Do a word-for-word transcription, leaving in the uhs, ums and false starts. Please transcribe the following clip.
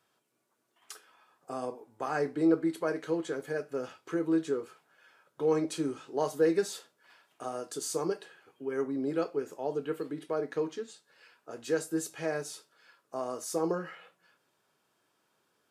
Uh, by being a Beachbody coach, I've had the privilege of going to Las Vegas uh, to Summit, where we meet up with all the different Beachbody coaches. Uh, just this past uh, summer,